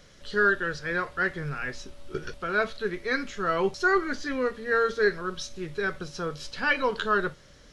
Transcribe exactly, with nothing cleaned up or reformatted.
characters I don't recognize. But after the intro, so to see what appears in Ripsteed's episode's title card.